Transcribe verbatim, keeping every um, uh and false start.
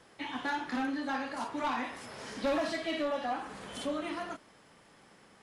आता खरं म्हणजे जागा अपुरा आहे, जेवढं शक्य तेवढं करा. दोन्ही हात